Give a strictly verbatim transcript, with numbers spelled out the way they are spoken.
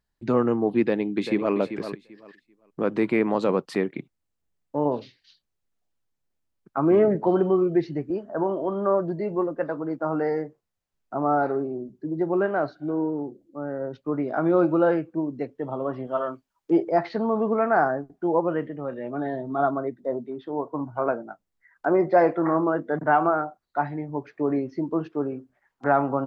ধরনের মুভি ইদানিং বেশি ভালো লাগতেছে বা দেখে মজা পাচ্ছি আর কি। ও আমি কমেডি মুভি বেশি দেখি, এবং অন্য যদি বলো ক্যাটাগরি তাহলে আমার ওই তুমি যে বললে না স্লো স্টোরি, আমি ওইগুলা একটু দেখতে ভালোবাসি, কারণ ওই অ্যাকশন মুভিগুলো না একটু ওভার রেটেড হয়ে যায়, মানে মারামারি পিটাপিটি এসব এখন ভালো লাগে না। আমি চাই একটু নর্মাল একটা ড্রামা কাহিনী হোক, স্টোরি সিম্পল স্টোরি, গ্রামগঞ্জ